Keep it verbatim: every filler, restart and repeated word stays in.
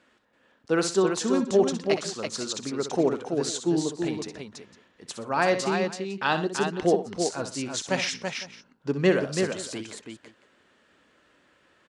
There are still two important excellences to be recorded for this school of painting: its variety and its importance as the expression, the mirror, so to speak.